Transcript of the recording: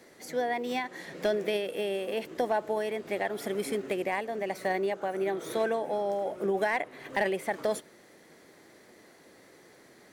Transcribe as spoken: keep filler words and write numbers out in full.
Ciudadanía, donde eh, esto va a poder entregar un servicio integral, donde la ciudadanía pueda venir a un solo lugar a realizar todos